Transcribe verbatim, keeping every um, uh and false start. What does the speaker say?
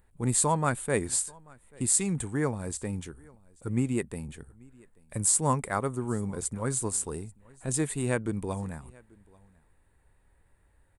When he saw my face, he seemed to realize danger, immediate danger, and slunk out of the room as noiselessly as if he had been blown out.